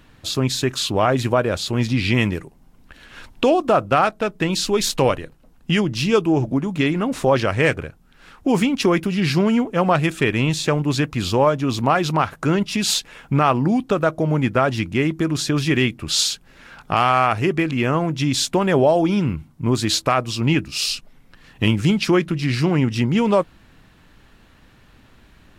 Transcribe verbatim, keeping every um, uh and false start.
variações sexuais e variações de gênero. Toda data tem sua história, e o Dia do Orgulho Gay não foge à regra. O vinte e oito de junho é uma referência a um dos episódios mais marcantes na luta da comunidade gay pelos seus direitos, a rebelião de Stonewall Inn, nos Estados Unidos. Em vinte e oito de junho de mil novecentos